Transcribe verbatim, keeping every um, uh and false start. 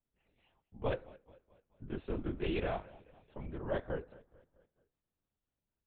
But this is the data from the record.